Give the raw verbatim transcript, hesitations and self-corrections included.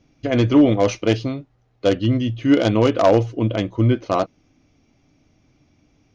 eine Drohung aussprechen, da ging die Tür erneut auf und ein Kunde trat